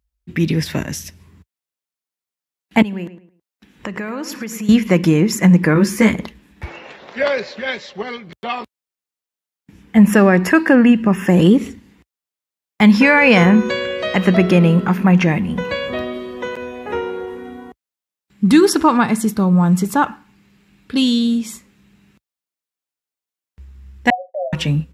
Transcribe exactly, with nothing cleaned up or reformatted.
videos first. Anyway, the girls received their gifts and the girls said, "Yes, yes, well done." And so I took a leap of faith, and here I am at the beginning of my journey. Do support my Etsy store once it's up, please. Thanks for watching.